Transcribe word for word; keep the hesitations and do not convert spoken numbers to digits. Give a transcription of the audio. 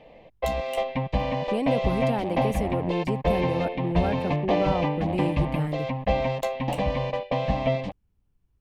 Yande ko hitande kese ɗo ɗum jittande ɗum warta fu bawa ko nde hitande.